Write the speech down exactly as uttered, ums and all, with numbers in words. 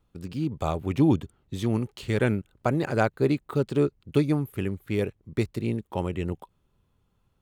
کارکردگی باوجود زیوٗن کھیرن پننہِ اداکٲری خٲطرٕ دۄیِم فلم فیئر بہترین کامیڈینُک۔